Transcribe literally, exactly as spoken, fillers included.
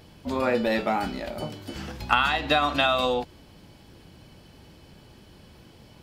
Boy, babe, Banyo. I don't know.